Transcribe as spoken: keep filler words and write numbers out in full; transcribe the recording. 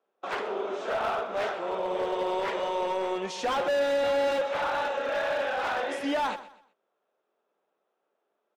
شب مکن شب سیاه